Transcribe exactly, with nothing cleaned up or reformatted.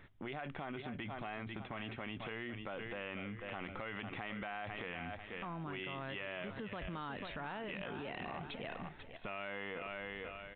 we had kind of some big plans for twenty twenty-two, but then kind of COVID came back, and oh my we, god, yeah, this is like March, right? Yeah, yeah, yeah. So.